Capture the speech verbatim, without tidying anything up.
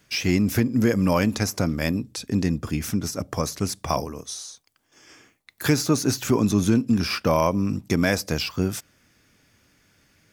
Geschehen finden wir im Neuen Testament in den Briefen des Apostels Paulus. Christus ist für unsere Sünden gestorben, gemäß der Schrift.